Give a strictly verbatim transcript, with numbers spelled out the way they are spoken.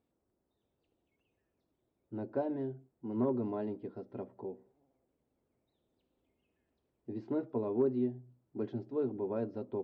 На Каме много маленьких островков. Весной в половодье большинство их бывает затоплено.